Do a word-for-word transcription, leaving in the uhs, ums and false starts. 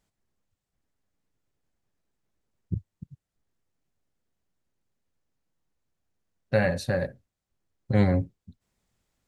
ใช่ใช่อืม